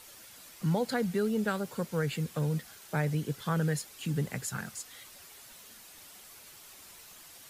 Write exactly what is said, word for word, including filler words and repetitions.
a multi-billion dollar corporation owned by the eponymous Cuban exiles.